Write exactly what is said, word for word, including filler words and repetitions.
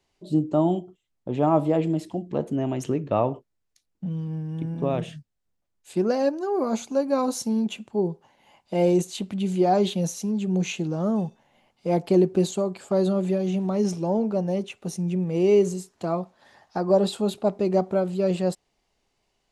então já é uma viagem mais completa, né? Mais legal. O que que tu Hum, acha? filé, não, eu acho legal, assim, tipo, é esse tipo de viagem, assim, de mochilão, é aquele pessoal que faz uma viagem mais longa, né? Tipo assim, de meses e tal. Agora, se fosse pra pegar pra viajar